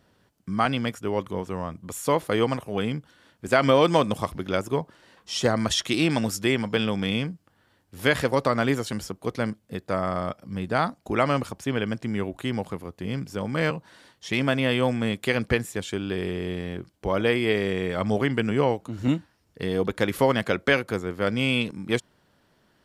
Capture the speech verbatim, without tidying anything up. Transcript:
money makes the world goes around. בסוף, היום אנחנו רואים, וזה היה מאוד מאוד נוכח בגלסגו, שהמשקיעים המוסדיים הבינלאומיים, וחברות האנליזה שמספקות להם את המידע, כולם היום מחפשים אלמנטים ירוקים או חברתיים. זה אומר שאם אני היום קרן פנסיה של פועלי המורים בניו יורק, או בקליפורניה, קלפר כזה, ואני, יש